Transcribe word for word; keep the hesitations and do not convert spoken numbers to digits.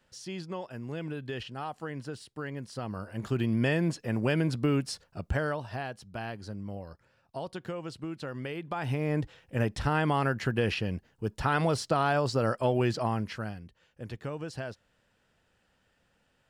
Seasonal and limited edition offerings this spring and summer, including men's and women's boots, apparel, hats, bags, and more. Altacovis boots are made by hand in a time-honored tradition with timeless styles that are always on trend. And Tecovas has